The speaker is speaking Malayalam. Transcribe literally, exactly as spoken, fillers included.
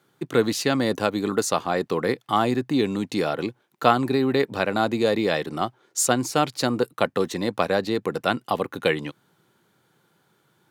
പ്രവിശ്യാ മേധാവികളുടെ സഹായത്തോടെ ആയിരത്തി എണ്ണൂറ്റിയാറിൽ കാൻഗ്രയുടെ ഭരണാധികാരിയായിരുന്ന സൻസാർ ചന്ദ് കട്ടോച്ചിനെ പരാജയപ്പെടുത്താൻ അവർക്ക് കഴിഞ്ഞു.